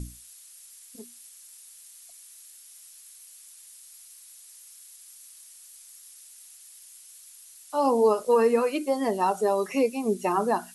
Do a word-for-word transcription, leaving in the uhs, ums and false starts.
哦，我我有一点点了解，我可以跟你讲讲。